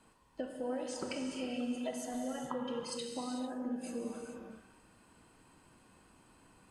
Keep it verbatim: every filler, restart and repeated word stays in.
The forest contains a somewhat reduced fauna and flora.